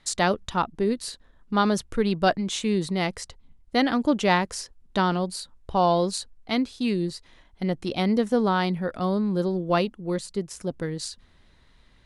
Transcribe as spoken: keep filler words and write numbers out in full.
stout top boots, Mama's pretty buttoned shoes next, then Uncle Jack's, Donald's, Paul's, and Hugh's, and at the end of the line her own little white worsted slippers.